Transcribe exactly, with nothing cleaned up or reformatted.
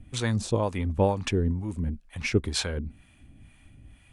Tarzan saw the involuntary movement and shook his head.